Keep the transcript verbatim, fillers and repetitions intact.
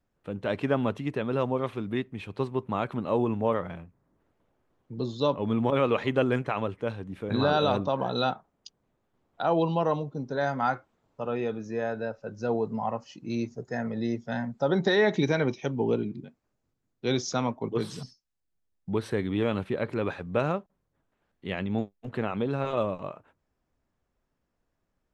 فانت اكيد اما تيجي تعملها مرة في البيت مش هتظبط معاك من اول مرة يعني، او بالظبط. من المرة الوحيدة اللي انت عملتها دي، فاهم، على لا لا الاقل. طبعا لا. اول مره ممكن تلاقيها معاك طريه بزياده، فتزود معرفش ايه، فتعمل ايه، فاهم؟ طب انت ايه اكل تاني بتحبه غير ال... غير السمك والبيتزا؟ بص بص يا كبير، انا في اكلة بحبها، يعني ممكن اعملها